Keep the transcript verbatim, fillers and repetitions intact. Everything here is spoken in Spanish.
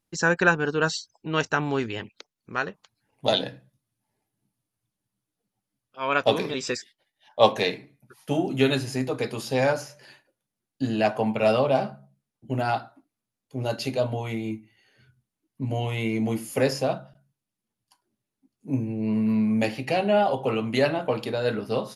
y sabes que las verduras no están muy bien, ¿vale? Vale. Ahora tú Ok. me dices, Ok. Tú, yo necesito que tú seas la compradora, una, una chica muy, muy, muy fresa, mm, mexicana o colombiana, cualquiera de los dos.